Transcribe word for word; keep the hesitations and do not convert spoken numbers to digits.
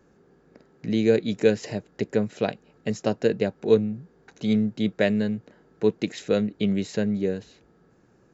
legal eagles have taken flight and started their own independent boutique firms in recent years